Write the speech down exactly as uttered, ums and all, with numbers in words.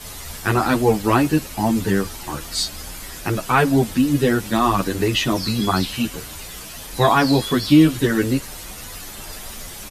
and I will write it on their hearts. And I will be their God, and they shall be my people. For I will forgive their iniquity